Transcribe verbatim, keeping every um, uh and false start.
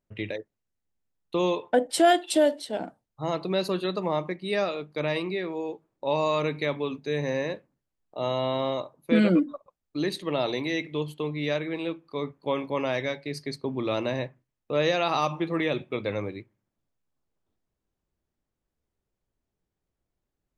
Type. तो अच्छा अच्छा अच्छा। हाँ, तो मैं सोच रहा था वहां पे किया कराएंगे वो। और क्या बोलते हैं, आ, फिर हम्म। लिस्ट बना लेंगे एक दोस्तों की यार, कि इन लोग कौन कौन आएगा, किस किस को बुलाना है। तो यार आप भी थोड़ी हेल्प कर देना मेरी।